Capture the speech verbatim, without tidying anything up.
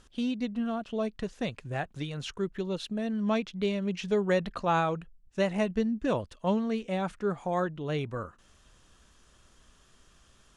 He did not like to think that the unscrupulous men might damage the Red Cloud that had been built only after hard labor.